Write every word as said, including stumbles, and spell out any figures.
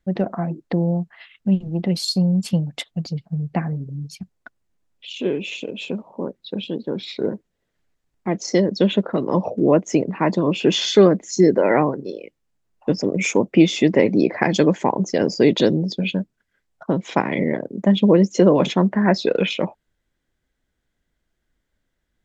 我的耳朵，对鱼的心情有超级超级大的影响。是是是会，就是就是，而且就是可能火警它就是设计的让你就怎么说，必须得离开这个房间，所以真的就是很烦人。但是我就记得我上大学的时候。